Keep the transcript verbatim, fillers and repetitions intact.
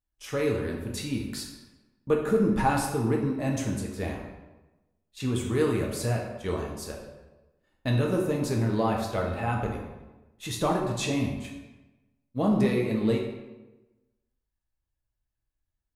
trailer and fatigues, but couldn't pass the written entrance exam. She was really upset, Joanne said. And other things in her life started happening. She started to change. One day in late